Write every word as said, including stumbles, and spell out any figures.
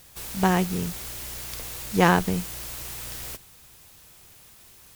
valle, llave.